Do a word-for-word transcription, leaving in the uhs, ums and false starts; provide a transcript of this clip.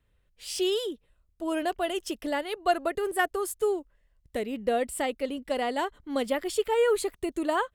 शी! पूर्णपणे चिखलाने बरबटून जातोस तू. तरी dirt cycling करायला मजा कशी काय येऊ शकते तुला?